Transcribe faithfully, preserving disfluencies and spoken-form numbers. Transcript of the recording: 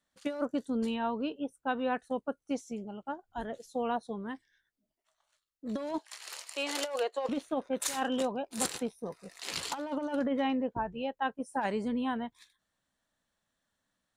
Pure की चुन्नी आओगी, इसका भी आठ सौ पच्चीस सिंगल का और सोलह सौ में दो तीन लोगे चौबीस सौ के, चार लोगे बत्तीस सौ के। अलग अलग डिजाइन दिखा दिए ताकि सारी जनिया ने